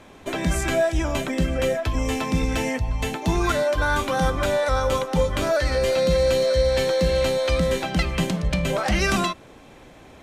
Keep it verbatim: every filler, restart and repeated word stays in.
This way you be making. Ooh, na mama, I want to go. Why you?